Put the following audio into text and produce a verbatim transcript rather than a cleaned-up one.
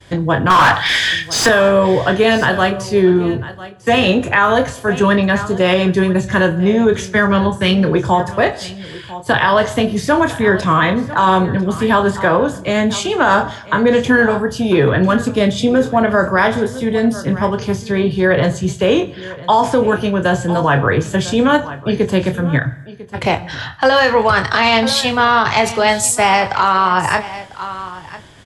and whatnot. So again, I'd like to thank Alex for joining us today and doing this kind of new experimental thing that we call Twitch. So Alex, thank you so much for your time, um, and we'll see how this goes. And Shima, I'm going to turn it over to you. And once again, Shima is one of our graduate students in public history here at N C State, also working with us in the library. So Shima, you can take it from here. Okay. Hello, everyone. I am Shima. As Gwen said, uh, I'm